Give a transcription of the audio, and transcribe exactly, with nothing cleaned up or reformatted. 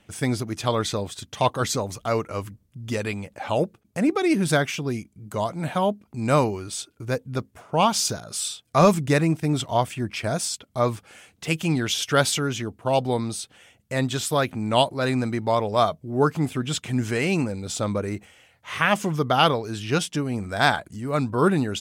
things that we tell ourselves to talk ourselves out of getting help. Anybody who's actually gotten help knows that the process of getting things off your chest, of taking your stressors, your problems, and just like not letting them be bottled up, working through just conveying them to somebody, half of the battle is just doing that. You unburden yourself.